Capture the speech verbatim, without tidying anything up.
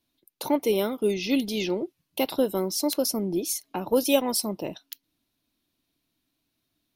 trente et un rue Jules Dijon, quatre-vingts, cent soixante-dix à Rosières-en-Santerre